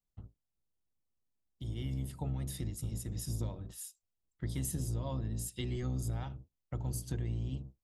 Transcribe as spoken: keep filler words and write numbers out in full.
E ele ficou muito feliz em receber esses dólares, porque esses dólares ele ia usar para construir